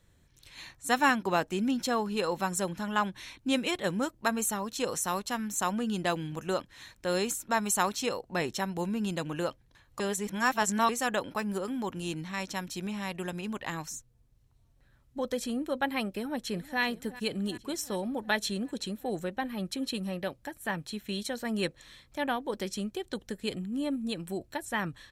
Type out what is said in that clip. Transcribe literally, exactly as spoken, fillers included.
Giá vàng của Bảo Tín Minh Châu hiệu vàng rồng Thăng Long niêm yết ở mức ba mươi sáu triệu sáu trăm sáu mươi nghìn đồng một lượng tới ba mươi sáu triệu bảy trăm bốn mươi nghìn đồng một lượng. Cờ Nga và Nói dao động quanh ngưỡng một nghìn hai trăm chín mươi hai đô la Mỹ một ounce. Bộ Tài chính vừa ban hành kế hoạch triển khai thực hiện nghị quyết số một trăm ba mươi chín của Chính phủ với ban hành chương trình hành động cắt giảm chi phí cho doanh nghiệp. Theo đó, Bộ Tài chính tiếp tục thực hiện nghiêm nhiệm vụ cắt giảm,